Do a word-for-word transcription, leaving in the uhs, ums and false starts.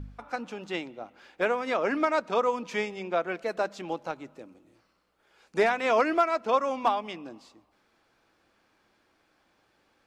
악한 존재인가, 여러분이 얼마나 더러운 죄인인가를 깨닫지 못하기 때문이에요. 내 안에 얼마나 더러운 마음이 있는지.